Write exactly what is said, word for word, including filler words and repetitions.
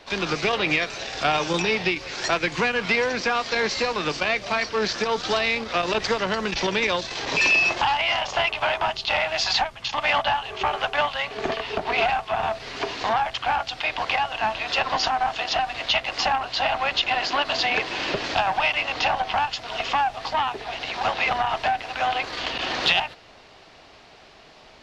into the building yet. Uh, we'll need the uh, the Grenadiers out there still, or the bagpipers still playing. Uh, let's go to Herman Schlemiel. Uh, yes, thank you very much, Jay. This is Herman Schlemiel down in front of the building. We have uh, large crowds of people gathered out here. General Sarnoff is having a chicken salad sandwich in his limousine, uh, waiting until approximately five o'clock when he will be allowed back in the building. Jack.